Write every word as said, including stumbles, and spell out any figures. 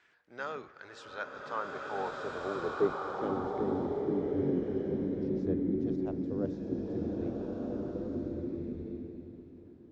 No, and this was at the time before sort of all the big guns being, she said we just have to rest completely.